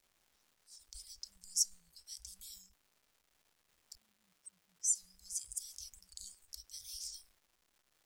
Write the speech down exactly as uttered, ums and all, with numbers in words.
Tuần vừa rồi các bạn thế nào? Cuộc sống có diễn ra theo đúng ý của các bạn hay không?